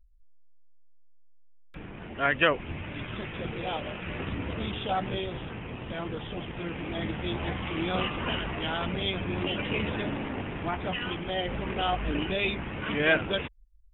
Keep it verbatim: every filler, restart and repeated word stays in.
Alright, go. Check it out. Steve Chavez, founder of Social Therapy Magazine, Extra Young. You know what I mean? We're on location. Watch out for the mag coming out in May. Yeah.